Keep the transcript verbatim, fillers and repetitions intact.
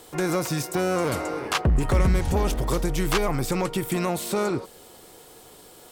Des assisteurs, ils collent à mes poches pour gratter du verre, mais c'est moi qui finance seul.